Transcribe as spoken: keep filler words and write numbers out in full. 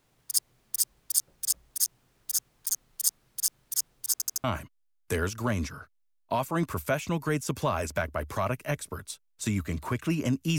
Time. There's Grainger, offering professional-grade supplies backed by product experts so you can quickly and easily